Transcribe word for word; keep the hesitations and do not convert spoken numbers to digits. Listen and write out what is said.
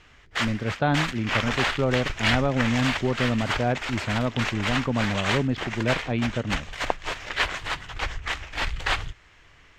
Mentrestant, l'Internet Explorer anava guanyant quota de mercat i s'anava consolidant com el navegador més popular a Internet.